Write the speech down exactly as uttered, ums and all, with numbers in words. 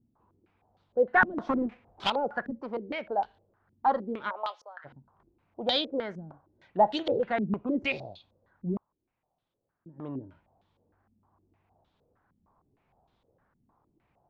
طيب تعمل شنو؟ خلاص تكتي في يديك؟ لا، أردم أعمال صالحة وجايك ميزان، لكن دي حكاية بتنسح منها.